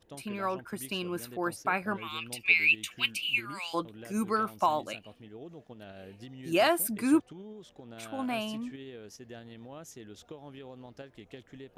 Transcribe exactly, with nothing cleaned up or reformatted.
fourteen-year-old Christine was forced by her mom to marry twenty-year-old Goober Falling. Yes, Goober, actual name.